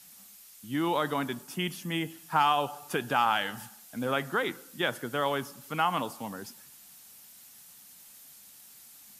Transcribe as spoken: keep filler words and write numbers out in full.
You are going to teach me how to dive. And they're like, great, yes, because they're always phenomenal swimmers.